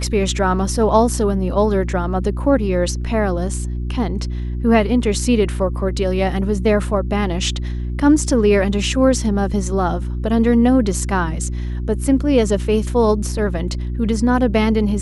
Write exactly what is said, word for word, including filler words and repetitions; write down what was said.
Shakespeare's drama, so also in the older drama, the courtiers Perillus, Kent, who had interceded for Cordelia and was therefore banished, comes to Lear and assures him of his love, but under no disguise, but simply as a faithful old servant who does not abandon his